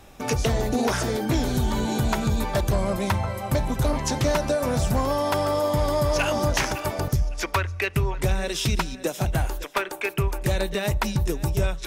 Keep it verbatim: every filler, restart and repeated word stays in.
Make we come together as one. Su barkado, gara shiri da fada. Su barkado, gara daɗi da wuya.